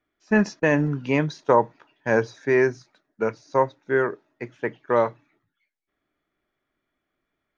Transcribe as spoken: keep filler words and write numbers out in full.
Since then, GameStop has phased the Software Etc.